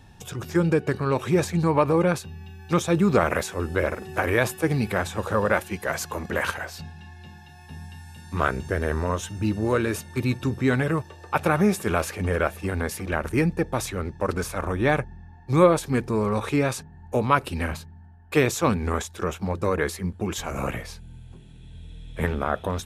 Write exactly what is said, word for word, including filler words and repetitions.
La construcción de tecnologías innovadoras nos ayuda a resolver tareas técnicas o geográficas complejas. Mantenemos vivo el espíritu pionero a través de las generaciones y la ardiente pasión por desarrollar nuevas metodologías o máquinas que son nuestros motores impulsadores. En la construcción